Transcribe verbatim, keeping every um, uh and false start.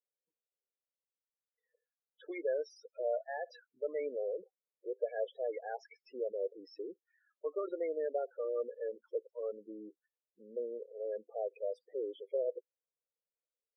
Tweet us uh, at the mainland with the hashtag Ask T M L P C, or go to the mainland dot com and click on the Mainland Podcast page to fill out the